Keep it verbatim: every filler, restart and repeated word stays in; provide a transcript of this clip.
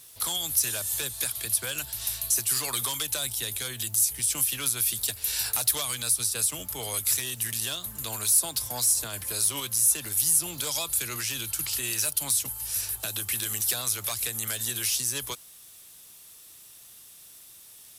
Kant et la paix perpétuelle, c'est toujours le Gambetta qui accueille les discussions philosophiques. Atoire, une association pour créer du lien dans le centre ancien. Et puis la Zoo Odyssée, le vison d'Europe, fait l'objet de toutes les attentions. Depuis deux mille quinze, le parc animalier de Chizé